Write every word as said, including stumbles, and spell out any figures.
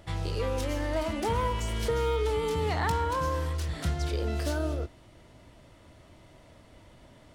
You lay next to me, I